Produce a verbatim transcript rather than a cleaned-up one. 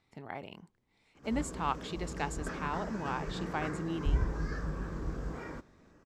in writing. In this talk, she discusses how and why she finds meaning